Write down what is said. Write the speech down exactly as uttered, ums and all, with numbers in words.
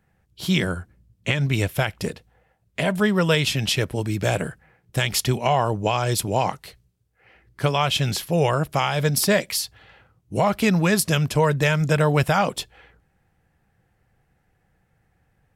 hear, and be affected. Every relationship will be better thanks to our wise walk. Colossians four, five, and six. Walk in wisdom toward them that are without.